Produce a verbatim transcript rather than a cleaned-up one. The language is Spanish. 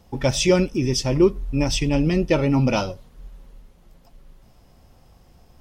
educación y de salud nacionalmente renombrado.